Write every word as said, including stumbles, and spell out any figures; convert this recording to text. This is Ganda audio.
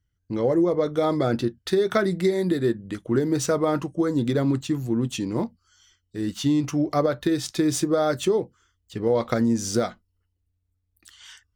nga waliwo abagamba nti etteeka ligenderedde kulemesa abantu kwenyigira mu kivvulu kino, ekintu abateesiteesi baakyo kye bawakanyizza.